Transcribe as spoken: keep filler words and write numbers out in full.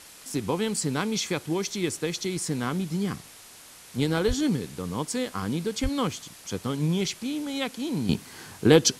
Bowiem synami światłości jesteście i synami dnia. Nie należymy do nocy ani do ciemności. Przeto nie śpijmy jak inni, lecz